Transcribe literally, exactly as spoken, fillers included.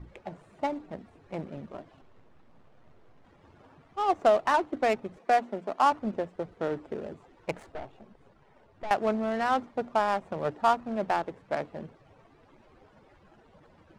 a sentence in English. Also, algebraic expressions are often just referred to as expressions. That when we're in algebra class and we're talking about expressions,